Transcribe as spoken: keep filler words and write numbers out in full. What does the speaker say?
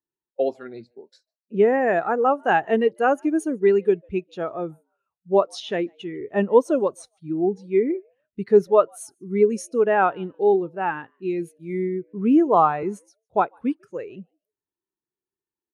all through these books. Yeah, I love that. And it does give us a really good picture of what's shaped you and also what's fueled you, because what's really stood out in all of that is you realized quite quickly